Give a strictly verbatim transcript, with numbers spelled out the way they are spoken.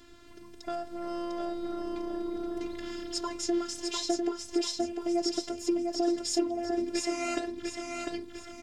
Spikes and mustard, spikes and mustard, spikes and mustard, spikes and mustard,